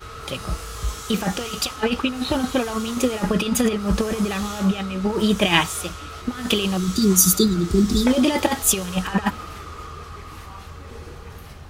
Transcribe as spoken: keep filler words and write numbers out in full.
I fattori chiave qui non sono solo l'aumento della potenza del motore della nuova B M W i tre S, ma anche l'innovativo sistema di controllo e della trazione adatto